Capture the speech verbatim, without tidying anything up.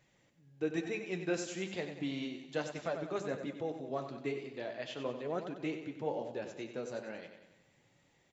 the dating industry can be justified because there are people who want to date in their echelon. They want to date people of their status, right?